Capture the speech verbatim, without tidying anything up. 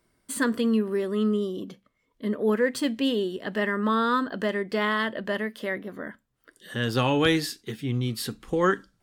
something you really need in order to be a better mom, a better dad, a better caregiver. As always, if you need support,